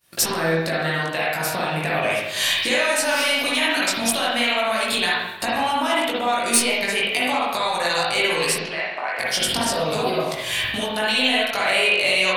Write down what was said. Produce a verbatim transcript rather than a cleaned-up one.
sata juttuja menolta ja kasvaa mitä oli. Joo, se oli niinku jännä, koska musta on meillä varmaan ikinä, tai me ollaan mainittu vaan ysi ehkä siinä ekalla kaudella edulliset lepparit, jos taas on tullut. Mutta niille, jotka ei, ei ole